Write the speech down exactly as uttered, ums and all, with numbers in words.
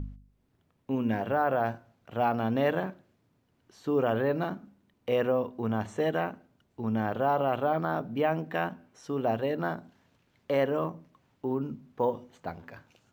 Una rara rananera, su rarena, ero una cera, una rara rana bianca, su rarena, ero un po' stanca.